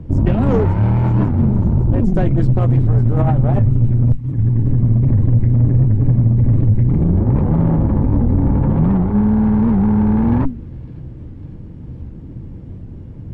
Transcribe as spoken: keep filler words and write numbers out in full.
Let's go. Let's take this puppy for a drive, right?